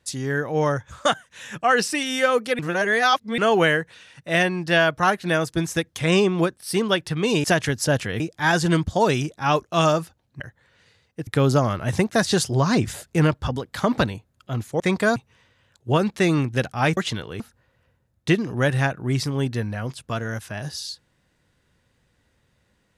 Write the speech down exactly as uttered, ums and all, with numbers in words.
year, or our C E O getting veterinary out of nowhere, and uh, product announcements that came what seemed like to me, et cetera, et cetera, as an employee out of it goes on. I think that's just life in a public company. Unfortunately, think of one thing that I fortunately didn't Red Hat recently denounce ButterFS?